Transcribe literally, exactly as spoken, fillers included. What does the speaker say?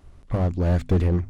Pod laughed at him.